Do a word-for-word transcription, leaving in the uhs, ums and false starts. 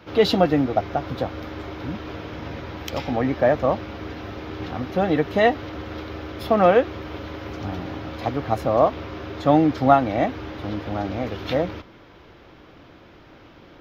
꽤 심어진 것 같다, 그죠? 조금 올릴까요, 더? 아무튼 이렇게 손을 자주 가서 정중앙에 정중앙에 이렇게